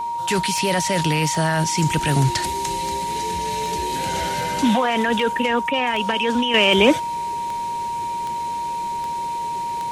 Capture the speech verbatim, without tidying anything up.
Yo quisiera hacerle esa simple pregunta. Bueno, yo creo que hay varios niveles.